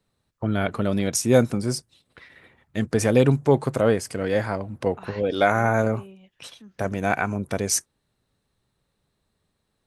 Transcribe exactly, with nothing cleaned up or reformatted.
con la, con la universidad. Entonces empecé a leer un poco otra vez, que lo había dejado un poco Ay, de lado. súper. También Ujú. a, a montar